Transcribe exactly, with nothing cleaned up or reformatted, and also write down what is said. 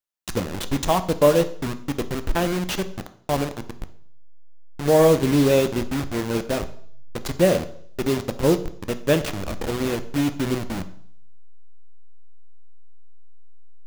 We talk about it through the companionship of common interest. Tomorrow the new age will be here, no doubt, but today it is the hope and adventure of only a few human beings.